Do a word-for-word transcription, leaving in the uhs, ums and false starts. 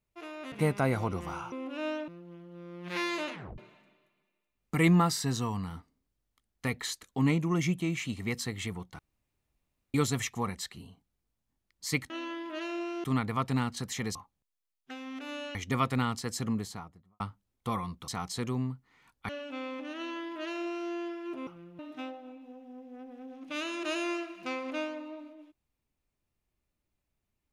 Kéta Jahodová. Prima sezóna. Text o nejdůležitějších věcech života. Josef Škvorecký. Sikt na devatenáct set šedesát až devatenáct set sedmdesát dva, Toronto sedm až